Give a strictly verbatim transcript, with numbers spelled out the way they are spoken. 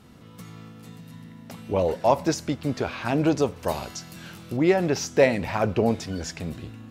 Well, after speaking to hundreds of brides, we understand how daunting this can be.